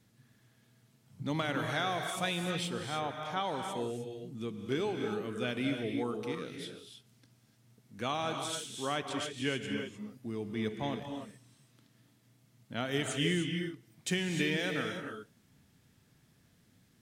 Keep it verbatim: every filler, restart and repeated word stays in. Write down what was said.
No matter how famous or how powerful the builder of that evil work is, God's righteous judgment will be upon it. Now, if you tuned in or